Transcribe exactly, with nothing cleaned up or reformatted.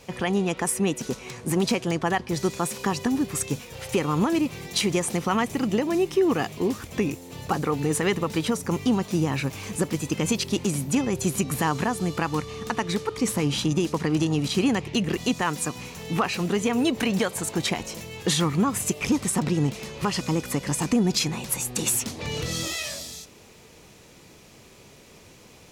Хранение косметики. Замечательные подарки ждут вас в каждом выпуске. В первом номере чудесный фломастер для маникюра. Ух ты! Подробные советы по прическам и макияжу. Заплетите косички и сделайте зигзообразный пробор, а также потрясающие идеи по проведению вечеринок, игр и танцев. Вашим друзьям не придется скучать. Журнал «Секреты Сабрины». Ваша коллекция красоты начинается здесь.